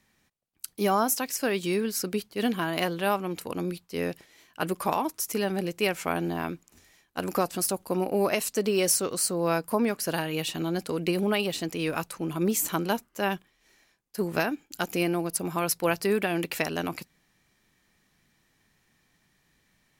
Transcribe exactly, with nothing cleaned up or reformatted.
Ja, strax före jul så bytte ju den här äldre av de två, de bytte ju advokat till en väldigt erfaren eh, advokat från Stockholm. Och, och efter det så, så kom ju också det här erkännandet. Och det hon har erkänt är ju att hon har misshandlat eh, Tove. Att det är något som har spårat ur där under kvällen. Och